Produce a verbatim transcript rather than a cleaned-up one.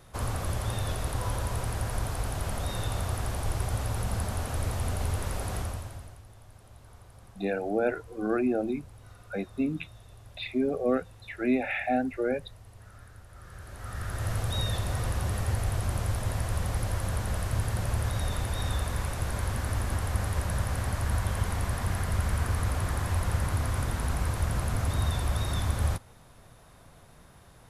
There were really, I think, two or three hundred.